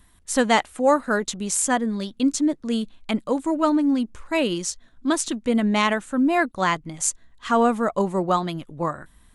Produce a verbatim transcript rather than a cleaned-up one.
so that for her to be suddenly, intimately, and overwhelmingly praised must have been a matter for mere gladness, however overwhelming it were.